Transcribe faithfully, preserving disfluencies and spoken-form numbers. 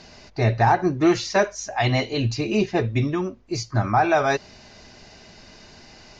Der Datendurchsatz einer L T E-Verbindung ist normalerweise